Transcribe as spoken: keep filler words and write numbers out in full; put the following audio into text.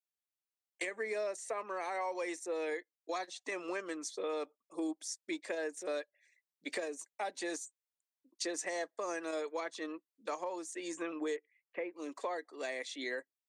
every uh, summer I always uh, watch them women's uh, hoops because uh, because I just just had fun uh, watching the whole season with Caitlin Clark last year.